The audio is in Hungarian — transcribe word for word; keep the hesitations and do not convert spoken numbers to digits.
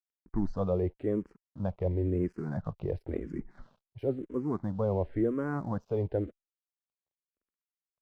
plusz adalékként nekem, mint nézőnek, aki ezt nézi. És az, az volt még bajom a filmmel, hogy szerintem